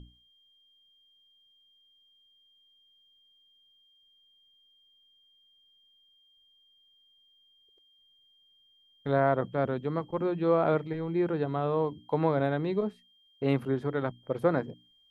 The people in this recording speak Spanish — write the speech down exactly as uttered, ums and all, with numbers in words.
Claro, claro. Yo me acuerdo yo haber leído un libro llamado Cómo ganar amigos e influir sobre las personas.